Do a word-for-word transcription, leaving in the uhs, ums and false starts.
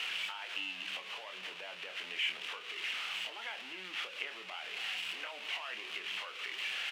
that is, according to their definition of perfect. Well, I got news for everybody. No party is perfect.